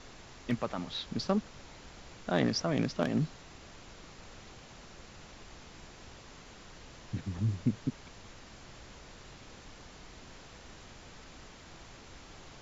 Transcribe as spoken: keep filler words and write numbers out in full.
empatamos. ¿Listo? Está bien, está bien, está bien.